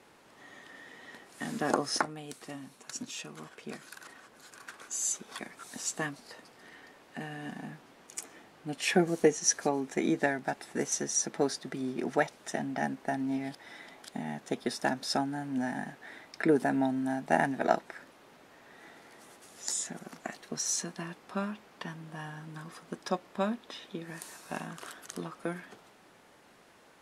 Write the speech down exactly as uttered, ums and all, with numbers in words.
And I also made, uh, doesn't show up here, let's see here, a stamp. Uh, not sure what this is called either, but this is supposed to be wet, and then, then you uh, take your stamps on and uh, glue them on uh, the envelope. So that was uh, that part, and uh, now for the top part. Here I have a locker